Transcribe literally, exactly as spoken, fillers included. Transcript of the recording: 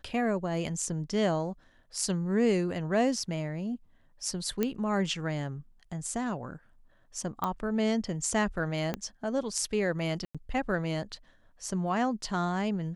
caraway and some dill, some rue and rosemary, some sweet marjoram and sour, some oppermint and sappermint, a little spearmint and peppermint, some wild thyme and